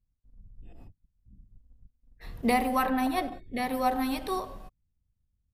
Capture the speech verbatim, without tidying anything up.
Dari warnanya, dari warnanya tuh